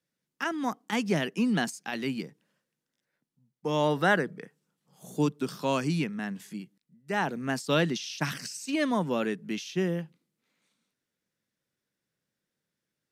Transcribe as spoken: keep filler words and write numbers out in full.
اما اگر این مسئله باور به خودخواهی منفی در مسائل شخصی ما وارد بشه،